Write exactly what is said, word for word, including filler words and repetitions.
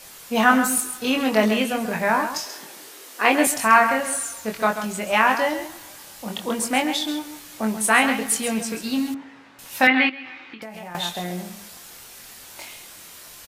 Wir haben es eben in der Lesung gehört. Eines Tages wird Gott diese Erde und uns Menschen und seine Beziehung zu ihm völlig wiederherstellen.